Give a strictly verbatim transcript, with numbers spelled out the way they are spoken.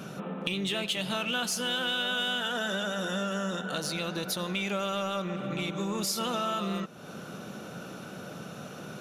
اینجا که هر لحظه از یاد تو میرم میبوسم،